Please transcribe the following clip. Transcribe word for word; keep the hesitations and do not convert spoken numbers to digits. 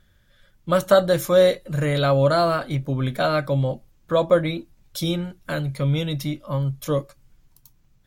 Más tarde fue reelaborada y publicada como Property, Kin and Community on Truck.